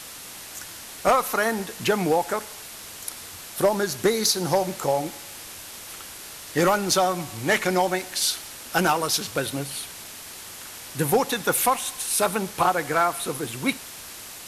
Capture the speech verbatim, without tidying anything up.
Our friend Jim Walker, from his base in Hong Kong, he runs an economics analysis business, devoted the first seven paragraphs of his week